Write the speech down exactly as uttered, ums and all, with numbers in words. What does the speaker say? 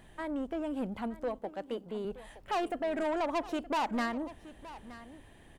อันนี้ก็ยังเห็นทำตัวปกติดีใครจะไปรู้หรอกว่าเขาคิดแบบนั้น